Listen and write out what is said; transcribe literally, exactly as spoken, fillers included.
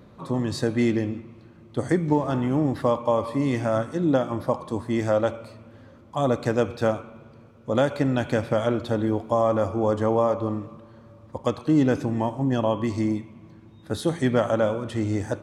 من سبيل تحب أن ينفق فيها إلا أنفقت فيها لك. قال كذبت ولكنك فعلت ليقال هو جواد، فقد قيل ثم أمر به فسحب على وجهه حتى